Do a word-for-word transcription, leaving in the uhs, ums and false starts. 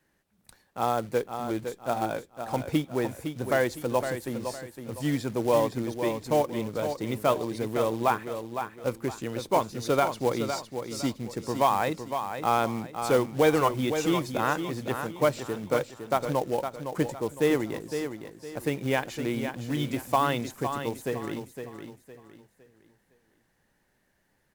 Uh, that would uh, compete with the various philosophies or views of the world he was being taught at the university, and he felt there was a real lack of Christian response, and so that's what he's seeking to provide. Um, so whether or not he achieves that is a different question, but that's not what critical theory is. I think he actually redefines critical theory